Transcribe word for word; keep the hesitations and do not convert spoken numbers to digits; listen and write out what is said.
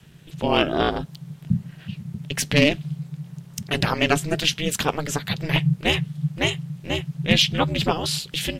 for äh, X P. Und da haben mir das nette Spiel jetzt gerade mal gesagt hat, ne, ne, ne, ne, wir loggen nicht mal aus. Ich finde